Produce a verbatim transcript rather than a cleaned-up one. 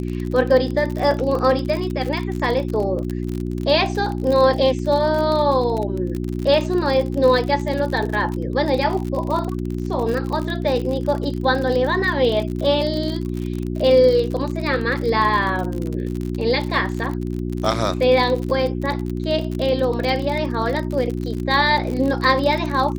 porque ahorita, eh, ahorita en internet te sale todo. Eso no, eso, eso no, es, no hay que hacerlo tan rápido. Bueno, ya buscó otra persona, otro técnico, y cuando le van a ver el, el ¿cómo se llama? La, en la casa, Ajá. se dan cuenta que el hombre había dejado la tuerquita, no, había dejado